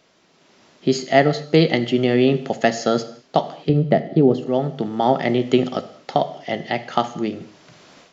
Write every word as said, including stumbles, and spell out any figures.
His aerospace engineering professors taught him that it was wrong to mount anything atop an aircraft wing.